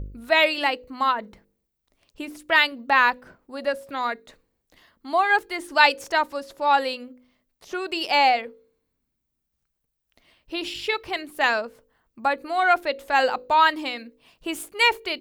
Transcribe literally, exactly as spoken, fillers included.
very like mud. He sprang back with a snort. More of this white stuff was falling through the air. He shook himself, but more of it fell upon him. He sniffed it